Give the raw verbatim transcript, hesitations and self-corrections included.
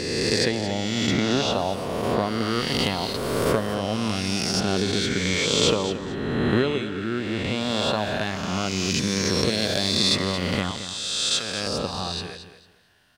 saving yourself from your account, from your own money, and that is so really you're paying yourself back money, which means you're putting it back into your own account.